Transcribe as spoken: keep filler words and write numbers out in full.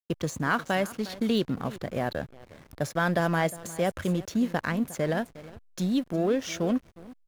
gibt es nachweislich Leben auf der Erde. Das waren damals sehr primitive Einzeller, die wohl schon